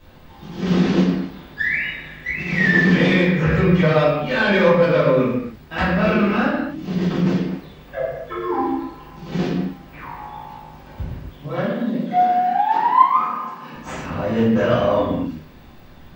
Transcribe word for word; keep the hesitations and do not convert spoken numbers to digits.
Ne takım kağıt yani o kadar olur. Yaparım mı? Sayende ağam.